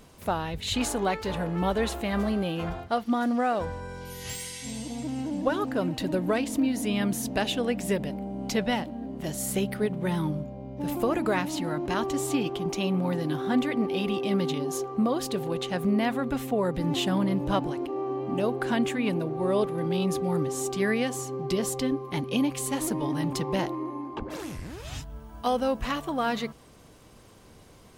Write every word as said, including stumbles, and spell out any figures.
five, she selected her mother's family name of Monroe. Welcome to the Rice Museum's special exhibit, Tibet, the Sacred Realm. The photographs you're about to see contain more than one hundred eighty images, most of which have never before been shown in public. No country in the world remains more mysterious, distant, and inaccessible than Tibet. Although pathologic